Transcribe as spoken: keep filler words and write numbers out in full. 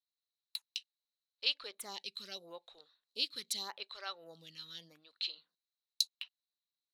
Equator ĩkoragwo kũ? Equator ĩkoragwo mwena wa Nanyuki.